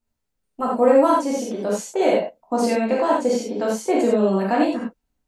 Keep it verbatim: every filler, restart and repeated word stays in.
ま、これは知識として、星読みとかは知識として自分の中にた